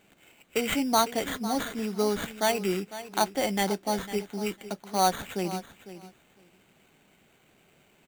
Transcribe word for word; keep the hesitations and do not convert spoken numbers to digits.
Asian markets mostly rose Friday after another positive week across trading.